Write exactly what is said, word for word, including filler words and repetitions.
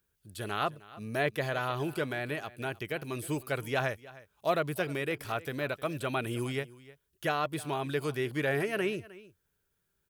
جناب، میں کہہ رہا ہوں کہ میں نے اپنا ٹکٹ منسوخ کر دیا ہے اور ابھی تک میرے کھاتے میں رقم جمع نہیں ہوئی ہے۔ کیا آپ اس معاملے کو دیکھ بھی رہے ہیں یا نہیں؟